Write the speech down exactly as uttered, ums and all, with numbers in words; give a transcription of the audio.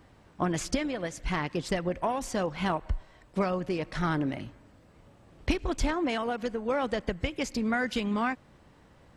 on a stimulus package that would also help grow the economy. People tell me all over the world that the biggest emerging market